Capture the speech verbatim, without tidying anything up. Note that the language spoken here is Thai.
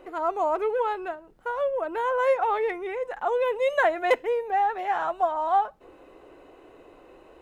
หาหมอทุกวันน่ะถ้าหัวหน้าไล่ออกอย่างนี้จะเอาเงินที่ไหนไปให้แม่ไปหาหมอ